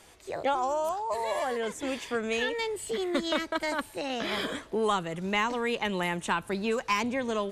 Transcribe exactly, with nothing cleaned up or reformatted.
you. Oh, a little smooch for me. Come and see me at the fair. Love it. Mallory and lamb chop for you and your little